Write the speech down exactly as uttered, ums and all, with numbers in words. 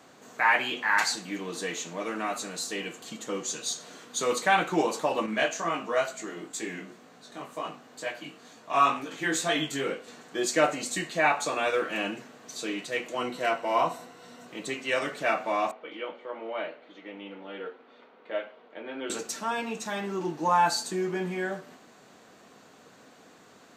fatty acid utilization, whether or not it's in a state of ketosis. So it's kind of cool. It's called a Metron breath tube. It's kind of fun, techie. Um, here's how you do it. It's got these two caps on either end. So you take one cap off, and you take the other cap off, but you don't throw them away because you're going to need them later. Okay? And then there's a tiny, tiny little glass tube in here.